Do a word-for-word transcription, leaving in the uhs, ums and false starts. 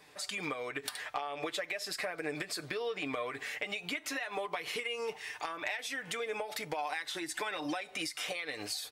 rescue mode, um, which I guess is kind of an invincibility mode, and you get to that mode by hitting, um, as you're doing the multi-ball, actually it's going to light these cannons